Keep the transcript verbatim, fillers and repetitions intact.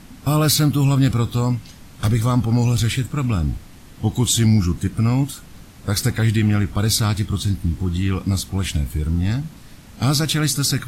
Ale jsem tu hlavně proto, abych vám pomohl řešit problém. Pokud si můžu tipnout, tak jste každý měli padesát procent podíl na společné firmě a začali jste se